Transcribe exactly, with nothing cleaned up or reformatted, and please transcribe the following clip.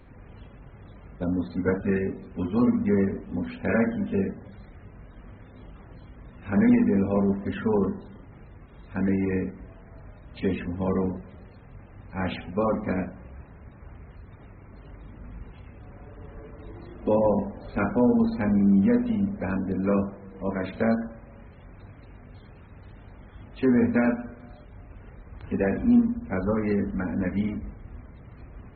و مصیبت بزرگ مشترکی که همه دلها رو فشرد، همه چشمها رو اشکبار کرد. با صفا و صمیمیتی بحمدالله آغشتر، چه بهتر که در این فضای معنوی